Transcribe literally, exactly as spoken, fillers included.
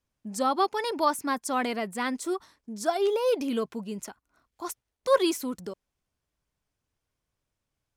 जब पनि बसमा चढेर जान्छु, जहिल्यै ढिलो पुगिन्छ। कस्तो रिस उठ्दो!